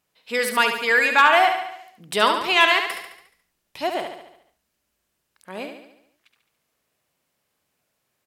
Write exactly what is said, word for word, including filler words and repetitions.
Here's my theory about it. Don't panic. Pivot. Right?